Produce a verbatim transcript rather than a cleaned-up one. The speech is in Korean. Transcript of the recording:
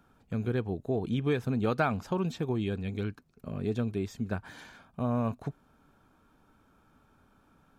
연결해보고 이 부에서는 여당 서른 최고위원 연결 어, 예정돼 있습니다. 어, 국